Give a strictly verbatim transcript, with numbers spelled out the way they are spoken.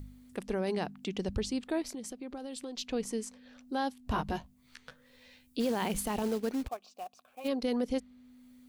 of throwing up due to the perceived grossness of your brother's lunch choices. Love, Papa. Eli sat on the wooden porch steps, crammed in with his